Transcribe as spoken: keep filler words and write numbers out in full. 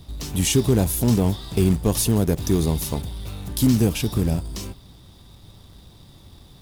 Du chocolat fondant et une portion adaptée aux enfants. Kinder Chocolat.